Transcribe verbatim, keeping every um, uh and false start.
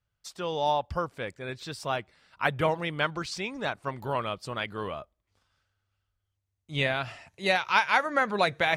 still all perfect. And it's just like, I don't remember seeing that from grown-ups when I grew up. Yeah. Yeah, I, I remember, like, back